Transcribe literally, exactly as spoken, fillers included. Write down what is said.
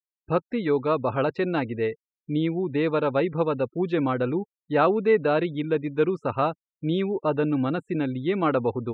ಭಕ್ತಿಯೋಗ ಬಹಳ ಚೆನ್ನಾಗಿದೆ. ನೀವು ದೇವರ ವೈಭವದ ಪೂಜೆ ಮಾಡಲು ಯಾವುದೇ ದಾರಿ ಇಲ್ಲದಿದ್ದರೂ ಸಹ ನೀವು ಅದನ್ನು ಮನಸ್ಸಿನಲ್ಲಿಯೇ ಮಾಡಬಹುದು.